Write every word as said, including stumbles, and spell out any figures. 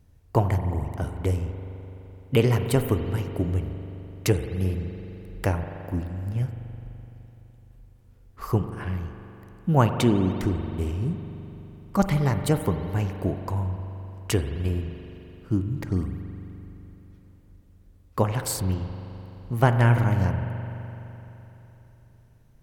Con đang ngồi ở đây để làm cho vận may của mình trở nên cao quý nhất. Không ai ngoại trừ Thượng Đế có thể làm cho vận may của con trở nên hướng thượng. Có Lakshmi và Narayan.